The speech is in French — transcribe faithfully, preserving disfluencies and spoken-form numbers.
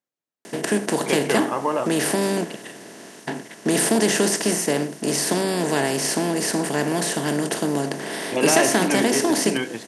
plus pour quelqu'un, ah, voilà. mais ils font, mais ils font des choses qu'ils aiment. Ils sont, voilà, ils sont, ils sont vraiment sur un autre mode. Là, et ça, c'est intéressant. Le, est-ce, c'est... Le, est-ce